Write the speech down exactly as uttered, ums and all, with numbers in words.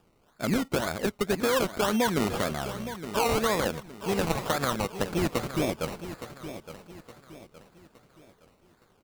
Ja mitä? Ettekö te olekaan monisanalla? Olen, olen. Minä olen sanonut, että kiitos, kiitos.